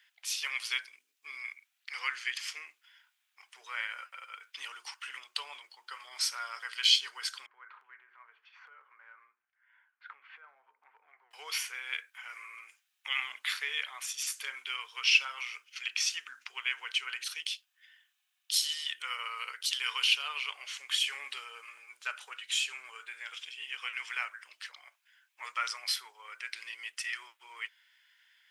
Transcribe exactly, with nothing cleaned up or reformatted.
Si on faisait relever le fond, on pourrait euh, tenir le coup plus longtemps, donc on commence à réfléchir où est-ce qu'on pourrait trouver des investisseurs. Mais euh, ce qu'on fait en, en, en gros, c'est euh, on crée un système de recharge flexible pour les voitures électriques qui, euh, qui les recharge en fonction de, de la production d'énergie renouvelable, donc en, en se basant sur des données météo.